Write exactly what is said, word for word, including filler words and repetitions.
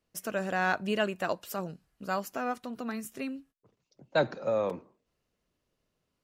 ktoré hrá viralita obsahu. Zaostáva v tomto mainstream? Tak uh,